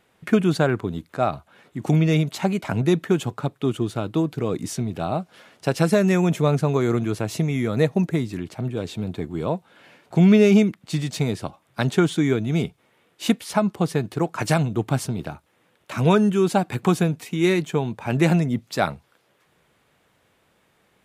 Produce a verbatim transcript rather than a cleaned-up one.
표 조사를 보니까 이 국민의힘 차기 당대표 적합도 조사도 들어 있습니다. 자, 자세한 내용은 중앙선거 여론조사 심의위원회 홈페이지를 참조하시면 되고요. 국민의힘 지지층에서 안철수 의원님이 십삼 퍼센트로 가장 높았습니다. 당원조사 백 퍼센트에 좀 반대하는 입장.